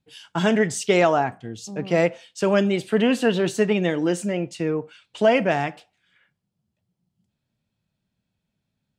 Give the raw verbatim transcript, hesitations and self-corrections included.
one hundred scale actors, mm-hmm. okay? So when these producers are sitting there listening to playback,